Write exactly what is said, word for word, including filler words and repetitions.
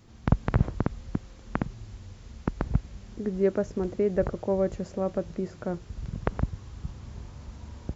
где посмотреть до какого числа подписка